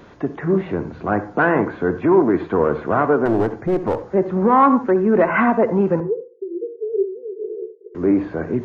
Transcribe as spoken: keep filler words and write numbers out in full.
institutions like banks or jewelry stores rather than with people. It's wrong for you to have it and even... Lisa,